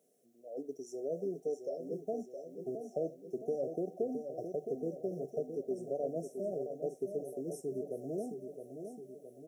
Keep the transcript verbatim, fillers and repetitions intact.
علبة الزبادي وتقعد تقلبها وتحط فيها كركم، هتحط كركم وتحط كزبرة ناشفة وتحط فلفل اسود وكمون